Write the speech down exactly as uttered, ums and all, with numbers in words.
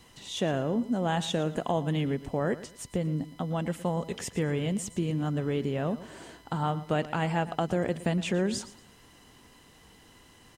show, the last show of the Albany Report. It's been a wonderful experience being on the radio, uh, but I have other adventures